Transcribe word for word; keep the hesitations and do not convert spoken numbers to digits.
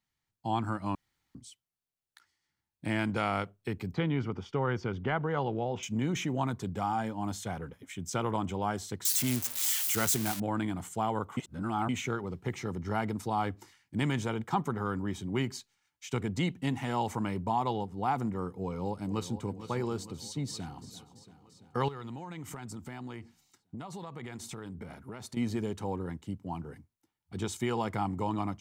on her own terms. And uh, it continues with the story. It says, Gabriella Walsh knew she wanted to die on a Saturday. She'd settled on July sixteenth, dressing that morning in a flower t-shirt with a picture of a dragonfly, an image that had comforted her in recent weeks. She took a deep inhale from a bottle of lavender oil and listened to a playlist of sea sounds. Earlier in the morning, friends and family nuzzled up against her in bed. Rest easy, they told her, and keep wandering. I just feel like I'm going on a